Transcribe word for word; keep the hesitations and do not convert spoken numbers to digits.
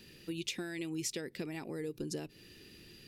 You turn and we start coming out where it opens up.